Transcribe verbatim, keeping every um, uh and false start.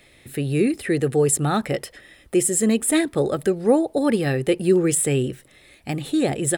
For you through the Voice Market, this is an example of the raw audio that you'll receive. And here is a